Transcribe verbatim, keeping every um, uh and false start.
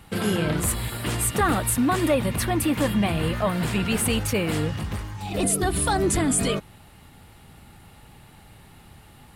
Years starts Monday the twentieth of May on B B C Two. It's the fantastic